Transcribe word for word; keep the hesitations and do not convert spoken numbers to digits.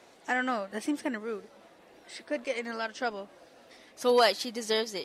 I don't know. That seems kind of rude. She could get in a lot of trouble. So what? She deserves it.